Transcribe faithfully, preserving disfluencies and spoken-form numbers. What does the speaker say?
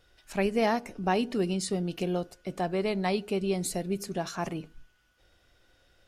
Fraideak bahitu egin zuen Mikelot eta bere nahikerien zerbitzura jarri.